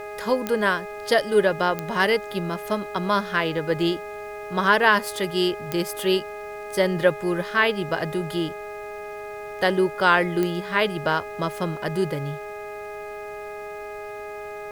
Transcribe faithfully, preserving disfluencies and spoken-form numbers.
ꯊꯧꯗꯨꯅ ꯆꯠꯂꯨꯔꯕ ꯚꯥꯔꯠꯀꯤ ꯃꯐꯝ ꯑꯃ ꯍꯥꯏꯔꯕꯗꯤ ꯃꯍꯥꯔꯥꯁꯇ꯭ꯔꯒꯤ ꯗꯤꯁꯇ꯭ꯔꯤꯛ ꯆꯟꯗ꯭ꯔꯄꯨꯔ ꯍꯥꯏꯔꯤꯕ ꯑꯗꯨꯒꯤ ꯇꯥꯂꯨꯀꯥꯔ ꯂꯨꯏ ꯍꯥꯏꯔꯤꯕ ꯃꯐꯝ ꯑꯗꯨꯗꯅꯤ꯫